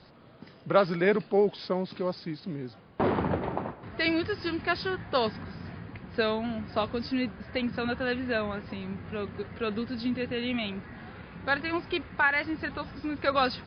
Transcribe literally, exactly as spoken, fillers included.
Brasileiro, poucos são os que eu assisto mesmo. Tem muitos filmes que eu acho toscos. São só extensão da televisão, assim, pro, produto de entretenimento. Agora tem uns que parecem ser toscos, mas que eu gosto.